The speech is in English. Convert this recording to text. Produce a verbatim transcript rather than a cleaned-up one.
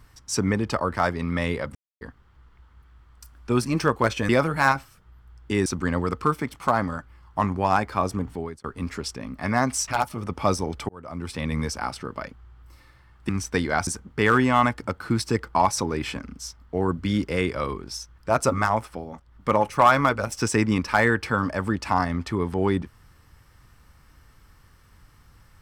submitted to archive in May of the year. Those intro questions. The other half is, Sabrina, were the perfect primer on why cosmic voids are interesting. And that's half of the puzzle toward understanding this astrobite. Things that you ask is baryonic acoustic oscillations, or B A Os. That's a mouthful, but I'll try my best to say the entire term every time to avoid